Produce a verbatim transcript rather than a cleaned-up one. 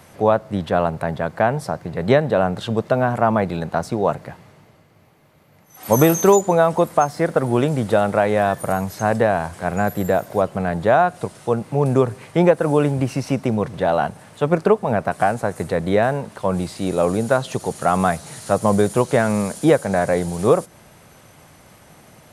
kuat di Jalan Tanjakan. Saat kejadian, jalan tersebut tengah ramai dilintasi warga. Mobil truk pengangkut pasir terguling di Jalan Raya Perangsada karena tidak kuat menanjak. Truk pun mundur hingga terguling di sisi timur jalan. Sopir truk mengatakan saat kejadian kondisi lalu lintas cukup ramai. Saat mobil truk yang ia kendarai mundur,